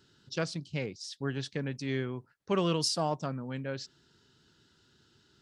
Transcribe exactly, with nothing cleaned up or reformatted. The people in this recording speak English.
just in case, we're just going to do, put a little salt on the windows.